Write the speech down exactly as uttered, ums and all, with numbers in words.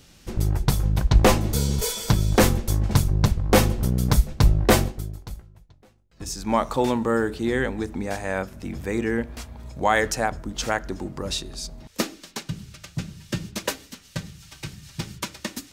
This is Mark Kohlenberg here, and with me I have the Vader Wiretap Retractable Brushes.